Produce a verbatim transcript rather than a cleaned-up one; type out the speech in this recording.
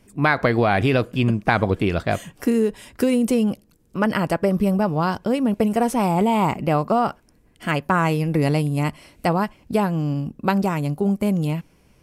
มากไปกว่าที่เรากินตามปกติหรอครับคือคือจริงๆมันอาจจะเป็นเพียงแบบว่าเอ้ยมันเป็นกระแสแหละเดี๋ยวก็หายไปหรืออะไรอย่างเงี้ยแต่ว่าอย่างบางอย่างอย่างกุ้งเต้นเงี้ย